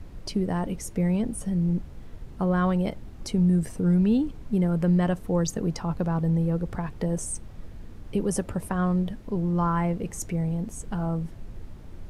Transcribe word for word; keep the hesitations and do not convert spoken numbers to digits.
to that experience and allowing it to move through me. You know, the metaphors that we talk about in the yoga practice, it was a profound live experience of